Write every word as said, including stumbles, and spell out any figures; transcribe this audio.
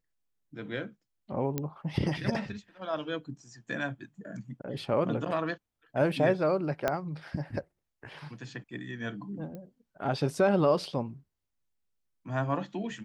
ده بجد؟ اه والله. ليه ما قلتليش في الدول العربية وكنت سبتنا في يعني؟ مش ما هقول الدول لك. العربية انا مش عايز كتير. اقول لك يا عم. متشكرين يا رجولة. عشان سهلة اصلا. ما ما رحتوش